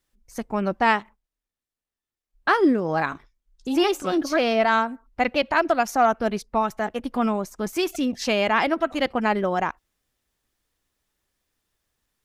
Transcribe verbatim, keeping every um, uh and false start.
secondo te? Allora, sii sincera, perché tanto la so la tua risposta, che ti conosco. Sii sincera e non partire con allora.